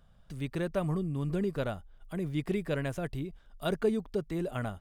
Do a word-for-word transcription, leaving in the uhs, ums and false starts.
विक्रेता म्हणून नोंदणी करा आणि विक्री करण्यासाठी अर्कयुक्त तेल आणा.